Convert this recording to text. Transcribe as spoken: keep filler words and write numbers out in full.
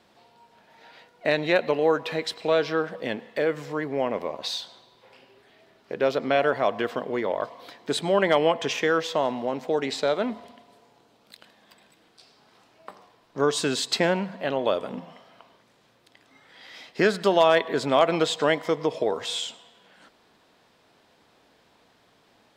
And yet the Lord takes pleasure in every one of us. It doesn't matter how different we are. This morning I want to share Psalm one forty-seven, verses ten and eleven. His delight is not in the strength of the horse,